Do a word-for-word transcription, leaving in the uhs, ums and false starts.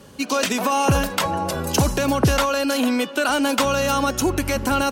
कोई दीवार है छोटे मोटे रोले नहीं मित्रा ने गोले आवा छूट के थाना